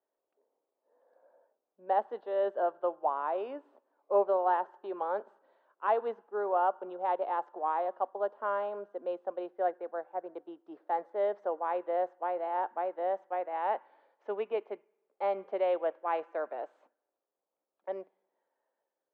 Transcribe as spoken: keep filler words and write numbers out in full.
messages of the whys over the last few months. I always grew up when you had to ask why a couple of times. It made somebody feel like they were having to be defensive. So why this, why that, why this, why that? So we get to end today with why service. And